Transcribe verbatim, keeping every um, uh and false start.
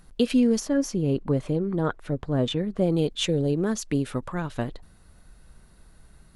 If you associate with him not for pleasure, then it surely must be for profit.